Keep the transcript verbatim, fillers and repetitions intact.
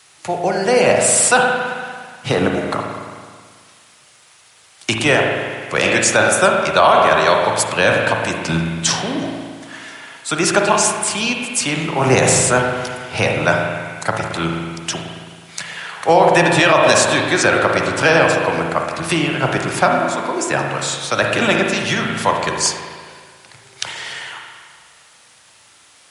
på å lese hele boka. Ikke på en gudstjeneste. I dag er det Jakobs brev kapittel to. Så vi skal ta oss tid til å lese hele kapittel to. Og det betyr at neste uke så er det kapittel tre, og så kommer kapittel fire, kapittel fem, og så kommer Stjernedrys. Så det er ikke lenge til jul, folkens.